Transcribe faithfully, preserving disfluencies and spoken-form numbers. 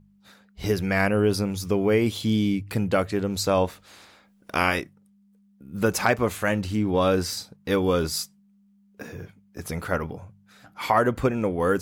his mannerisms, the way he conducted himself, I, the type of friend he was, it was, it's incredible. Hard to put into words.